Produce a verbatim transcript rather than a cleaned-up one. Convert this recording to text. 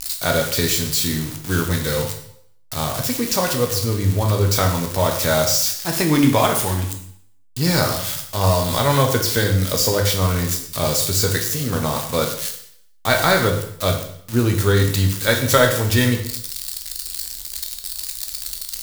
adaptation to Rear Window. Uh, I think we talked about this movie one other time on the podcast. I think when you bought it for me. Yeah. Um, I don't know if it's been a selection on any uh, specific theme or not, but I, I have a, a really great deep... In fact, when Jamie...